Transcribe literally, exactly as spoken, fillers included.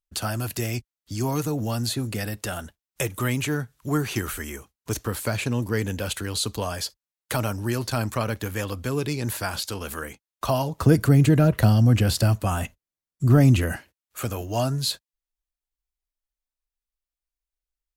time of day, you're the ones who get it done. At Grainger, we're here for you with professional-grade industrial supplies. Count on real-time product availability and fast delivery. Call, click Grainger dot com or just stop by. Grainger, for the ones